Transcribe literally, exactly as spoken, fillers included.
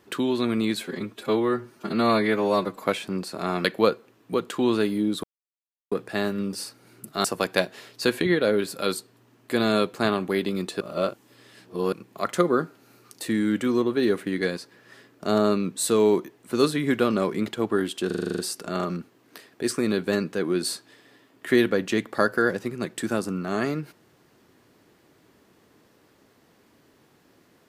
Tools I'm going to use for Inktober. I know I get a lot of questions, um, like what what tools I use, what pens, uh, stuff like that. So I figured I was I was gonna plan on waiting until uh, well, October to do a little video for you guys. Um, so for those of you who don't know, Inktober is just um, basically an event that was created by Jake Parker, I think in like two thousand nine.